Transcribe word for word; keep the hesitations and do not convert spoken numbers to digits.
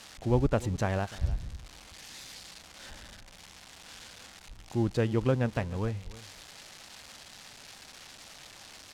กูว่ากูตัดสินใจแล้วกูจะยกเลิกงานแต่งนะเว้ย